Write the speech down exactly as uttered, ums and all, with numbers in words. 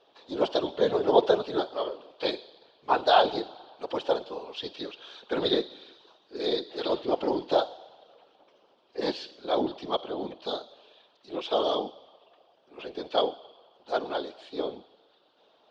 y no estar un pelo, y luego usted no tiene no, usted manda a alguien, no puede estar en todos los sitios. Pero mire, eh, es la última pregunta, es la última pregunta, y nos ha dado, nos ha intentado dar una lección